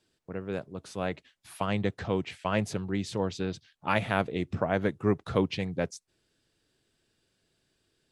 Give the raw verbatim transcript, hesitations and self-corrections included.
whatever that looks like. Find a coach, find some resources. I have a private group coaching that's